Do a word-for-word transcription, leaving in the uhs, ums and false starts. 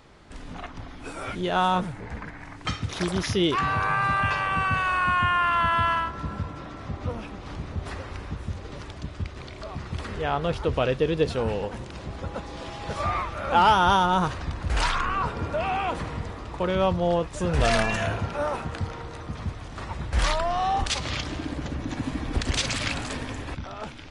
いやー厳しい。いやあの人バレてるでしょう。ああこれはもう積んだな。